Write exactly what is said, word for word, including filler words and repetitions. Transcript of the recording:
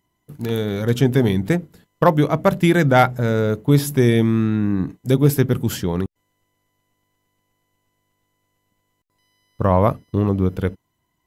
eh, recentemente, proprio a partire da, eh, queste, mh, da queste percussioni. Prova, uno, due, tre.